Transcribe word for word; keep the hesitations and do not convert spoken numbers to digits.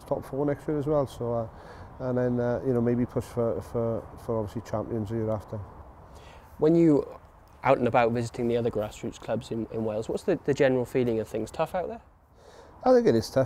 top four next year as well. So, uh, and then uh, you know, maybe push for, for for obviously champions the year after. When you out and about visiting the other grassroots clubs in, in Wales, what's the, the general feeling of things? Tough out there? I think it is tough.